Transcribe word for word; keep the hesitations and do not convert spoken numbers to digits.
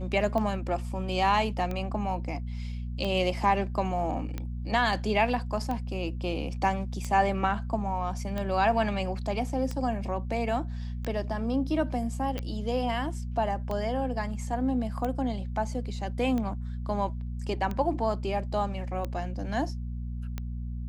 limpiar como en profundidad y también como que eh, dejar como, nada, tirar las cosas que, que están quizá de más como haciendo lugar. Bueno, me gustaría hacer eso con el ropero, pero también quiero pensar ideas para poder organizarme mejor con el espacio que ya tengo, como que tampoco puedo tirar toda mi ropa, ¿entendés?